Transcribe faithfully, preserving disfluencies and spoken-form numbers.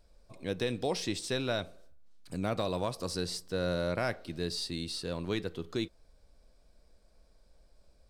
Den Boschist selle nädala vastasest rääkides, siis on võidetud kõik